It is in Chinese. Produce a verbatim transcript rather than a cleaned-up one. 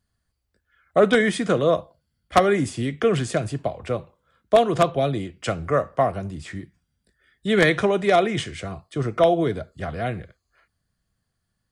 而对于希特勒，帕维利奇更是向其保证帮助他管理整个巴尔干地区，因为克罗地亚历史上就是高贵的雅利安人。